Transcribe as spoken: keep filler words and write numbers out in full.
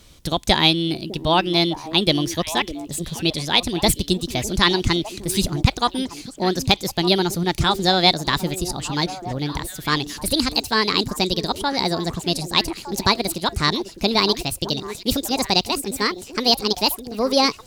droppt er einen geborgenen Eindämmungsrucksack. Das ist ein kosmetisches Item und das beginnt die Quest. Unter anderem kann das Viech auch ein Pet droppen und das Pet ist bei mir immer noch so hundert K auf dem Server wert, also dafür wird es sich auch schon mal lohnen, das zu farmen. Das Ding hat etwa eine einprozentige Dropchance, also unser kosmetisches Item, und sobald wir das gedroppt haben, können wir eine Quest beginnen. Wie funktioniert das bei der Quest? Und zwar haben wir jetzt eine Quest, wo wir